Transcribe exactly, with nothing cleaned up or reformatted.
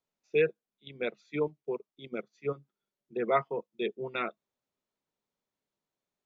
hacer inmersión por inmersión debajo de una